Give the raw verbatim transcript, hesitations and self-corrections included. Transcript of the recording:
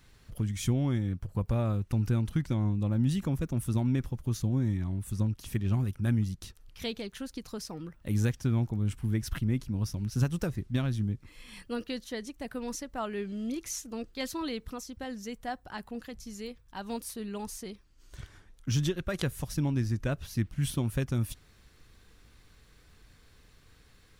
production et pourquoi pas tenter un truc dans, dans la musique en fait en faisant mes propres sons et en faisant kiffer les gens avec ma musique. Créer quelque chose qui te ressemble. Exactement, comme je pouvais exprimer, qui me ressemble. C'est ça, tout à fait, bien résumé. Donc tu as dit que tu as commencé par le mix, donc quelles sont les principales étapes à concrétiser avant de se lancer ? Je dirais pas qu'il y a forcément des étapes, c'est plus en fait un